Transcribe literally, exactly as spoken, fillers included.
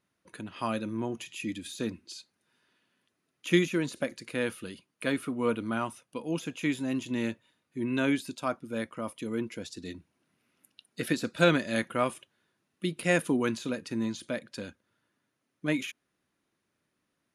can hide a multitude of sins. Choose your inspector carefully. Go for word of mouth, but also choose an engineer who knows the type of aircraft you're interested in. If it's a permit aircraft, be careful when selecting the inspector. Make sure